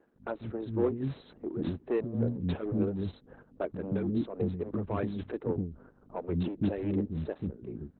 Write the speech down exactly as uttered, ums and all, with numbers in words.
As for his voice, it was thin and toneless, like the notes on his improvised fiddle, on which he played incessantly.